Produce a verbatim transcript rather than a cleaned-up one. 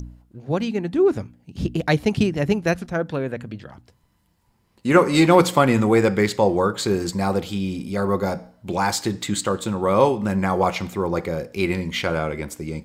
what are you going to do with him? He, I think he. I think that's the type of player that could be dropped. You know, you know what's funny in the way that baseball works is now that he Yarbrough got blasted two starts in a row, and then now watch him throw like a eight inning shutout against the Yankees.